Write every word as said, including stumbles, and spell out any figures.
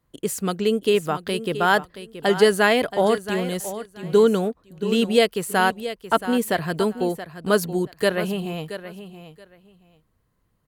Smuggling کے واقعے کے بعد الجزائر اور تیونس دونوں لیبیا کے ساتھ اپنی سرحدوں کو مضبوط کر رہے ہیں۔